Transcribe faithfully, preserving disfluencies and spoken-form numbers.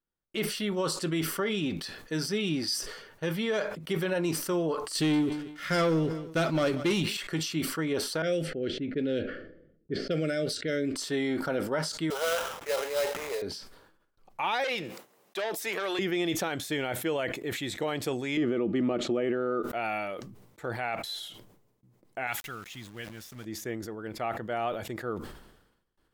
if she was to be freed, Aziz, have you given any thought to how that might be? Could she free herself, or is she going to, is someone else going to kind of rescue her? Do you have any ideas? I don't see her leaving anytime soon. I feel like if she's going to leave, it'll be much later, uh, perhaps after she's witnessed some of these things that we're going to talk about. I think her